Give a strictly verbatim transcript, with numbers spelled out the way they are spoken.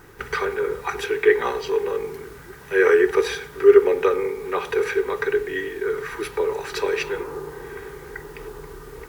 keine Einzelgänger, sondern naja, jedenfalls würde man dann nach der Filmakademie äh, Fußball aufzeichnen.